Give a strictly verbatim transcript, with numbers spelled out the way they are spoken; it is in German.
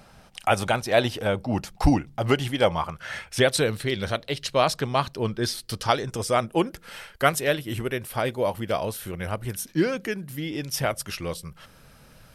Also ganz ehrlich, äh, gut, cool, würde ich wieder machen. Sehr zu empfehlen. Das hat echt Spaß gemacht und ist total interessant. Und ganz ehrlich, ich würde den Faygo auch wieder ausführen. Den habe ich jetzt irgendwie ins Herz geschlossen.